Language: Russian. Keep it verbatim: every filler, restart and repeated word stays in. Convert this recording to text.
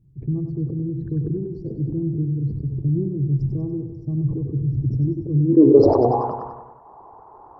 финансово-экономического кризиса и темпы его распространения застали самых опытных специалистов мира врасплох.